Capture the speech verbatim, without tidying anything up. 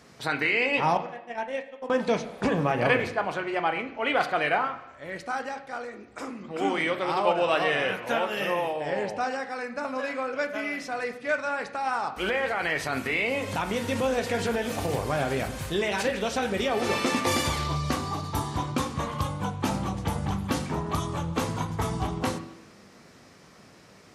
Santi. Ahora llegaré estos momentos. Vaya. Revisitamos el Villamarín. Oliva Escalera. Está ya calentando. Uy, otro que tuvo boda ayer. Otro. Está ya calentando, digo, el Betis. A la izquierda está Leganés, Santi. También tiempo de descanso en el. Oh, vaya vía. Leganés dos, Almería uno.